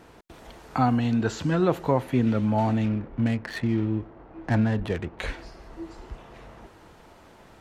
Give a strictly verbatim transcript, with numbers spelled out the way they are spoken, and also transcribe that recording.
I mean, the smell of coffee in the morning makes you energetic.